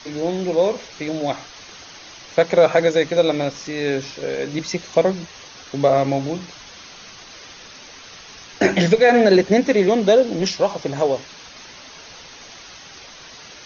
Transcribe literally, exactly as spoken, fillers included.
مليون دولار في يوم واحد. فاكرة حاجة زي كده لما السي- ش- ديب سيك خرج وبقى موجود؟ الفكرة ان ال اتنين تريليون دولار مش راحوا في الهواء،